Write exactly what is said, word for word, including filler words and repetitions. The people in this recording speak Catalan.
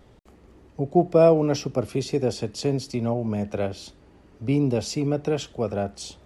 Ocupa una superfície de set-cents dinou metres, vint decímetres quadrats.